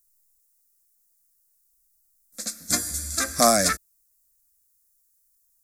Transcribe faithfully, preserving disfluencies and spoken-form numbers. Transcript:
Hi.